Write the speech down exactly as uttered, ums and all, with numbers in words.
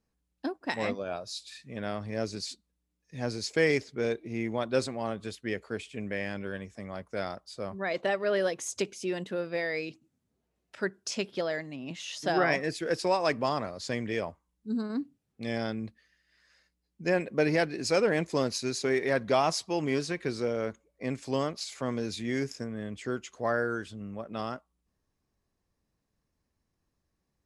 Okay. More or less, you know, he has his has his faith, but he want, doesn't want it just to be a Christian band or anything like that. So right, that really like sticks you into a very particular niche. So right, it's it's a lot like Bono, same deal. Mm-hmm. And then, but he had his other influences. So he had gospel music as a influence from his youth and in church choirs and whatnot.